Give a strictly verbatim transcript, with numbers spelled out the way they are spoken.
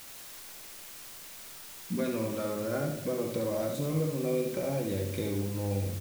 Bueno, la verdad, bueno, trabajar solo es una ventaja ya que uno